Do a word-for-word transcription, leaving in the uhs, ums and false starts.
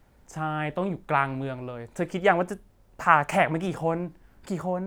ใช่ต้องอยู่กลางเมืองเลยเธอคิดยังว่าจะพาแขกมากี่คนกี่คน